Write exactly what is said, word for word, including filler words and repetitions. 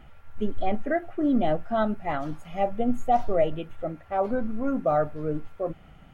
The anthraquinone compounds have been separated from powdered rhubarb root for